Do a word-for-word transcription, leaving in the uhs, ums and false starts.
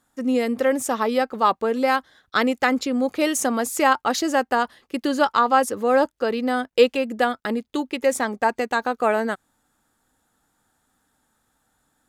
नियंत्रण सहाय्यक वापरल्या आनी तांची मुखेल समस्या अशें जाता की तुजो आवाज वळख करिना एक एकदां आनी तूं कितें सांगता तें ताका कळना